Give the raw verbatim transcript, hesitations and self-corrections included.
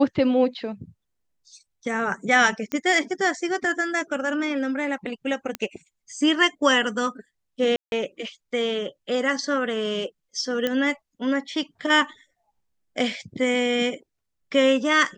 guste mucho. Ya va, ya va, que estoy, te- es que todavía sigo tratando de acordarme del nombre de la película porque sí recuerdo que este era sobre, sobre una, una chica, este, que ella